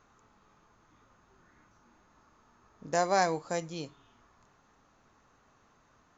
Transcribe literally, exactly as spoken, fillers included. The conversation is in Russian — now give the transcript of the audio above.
давай уходи